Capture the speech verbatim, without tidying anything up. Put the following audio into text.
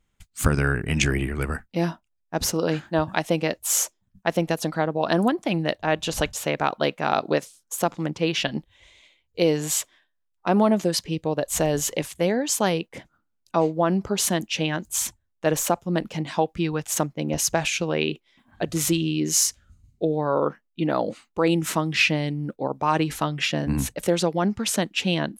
further injury to your liver. Yeah, absolutely. No, I think it's, I think that's incredible. And one thing that I'd just like to say about like uh, with supplementation is I'm one of those people that says if there's like a one percent chance that a supplement can help you with something, especially a disease or, you know, brain function or body functions, mm. if there's a one percent chance